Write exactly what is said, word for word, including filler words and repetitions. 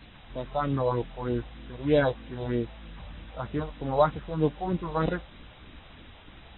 sacando pues sería que haciendo, como van sacando puntos, van